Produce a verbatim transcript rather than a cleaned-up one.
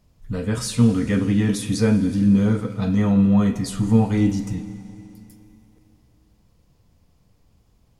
La version de Gabrielle Suzanne de Villeneuve a néanmoins été souvent rééditée.